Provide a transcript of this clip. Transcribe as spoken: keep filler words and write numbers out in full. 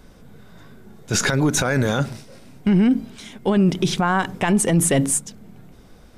Das kann gut sein, ja. Mhm. Und ich war ganz entsetzt.